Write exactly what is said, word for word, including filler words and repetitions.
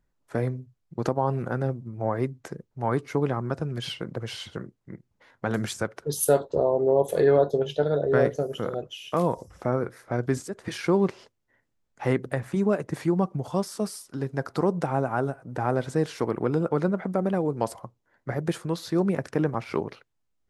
فاهم. وطبعا انا مواعيد مواعيد شغلي عامه مش ده مش ما مش ثابته. السبت اه، اللي هو في أي وقت بشتغل، أي ف... وقت ما ف... بشتغلش. اه ف... فبالذات في الشغل هيبقى في وقت في يومك مخصص لانك ترد على على ده على رسائل الشغل، ولا ولا انا بحب اعملها اول ما اصحى. ما بحبش في نص يومي اتكلم على الشغل.